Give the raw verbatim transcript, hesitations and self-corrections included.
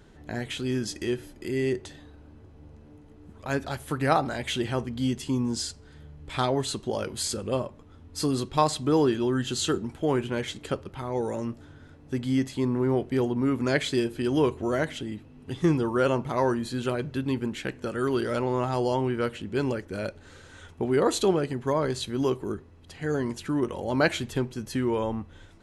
actually is if it... I, I've forgotten actually how the guillotine's power supply was set up. So there's a possibility it'll reach a certain point and actually cut the power on the guillotine and we won't be able to move. And actually, if you look, we're actually in the red on power usage. I didn't even check that earlier. I don't know how long we've actually been like that. But we are still making progress. If you look, we're tearing through it all. I'm actually tempted to um,